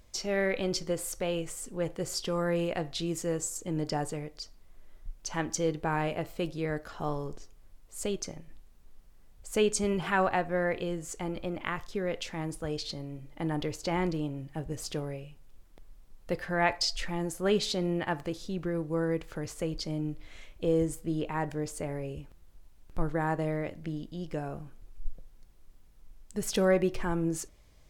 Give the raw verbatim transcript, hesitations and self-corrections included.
Enter into this space with the story of Jesus in the desert, tempted by a figure called Satan. Satan, however, is an inaccurate translation and understanding of the story. The correct translation of the Hebrew word for Satan is the adversary, or rather the ego. The story becomes